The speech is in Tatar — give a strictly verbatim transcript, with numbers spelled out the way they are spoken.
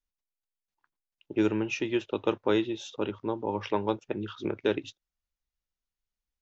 Егерменче йөз татар поэзиясе тарихына багышланган фәнни хезмәтләр истә.